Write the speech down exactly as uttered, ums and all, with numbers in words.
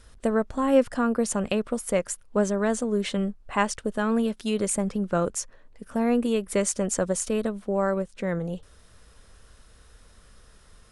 The reply of Congress on April sixth was a resolution passed with only a few dissenting votes, declaring the existence of a state of war with Germany.